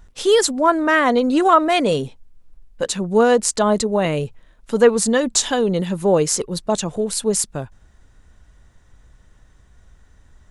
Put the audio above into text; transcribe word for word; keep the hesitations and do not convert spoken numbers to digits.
"He is one man and you are many." But her words died away, for there was no tone in her voice, it was but a hoarse whisper.